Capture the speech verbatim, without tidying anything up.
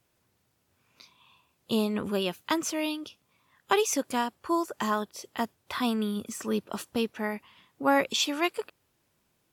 In way of answering, Onizuka pulled out a tiny slip of paper where she recognized